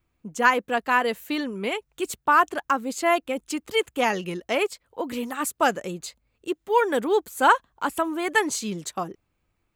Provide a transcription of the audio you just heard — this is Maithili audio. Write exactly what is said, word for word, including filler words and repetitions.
जाहि प्रकारेँ फिल्ममे किछु पात्र आ विषयकेँ चित्रित कयल गेल अछि ओ घृणास्पद अछि। ई पूर्ण रूपसँ असंवेदनशील छल।